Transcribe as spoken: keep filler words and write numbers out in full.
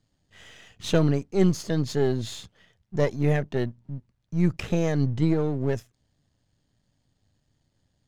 so many instances that you have to, you can deal with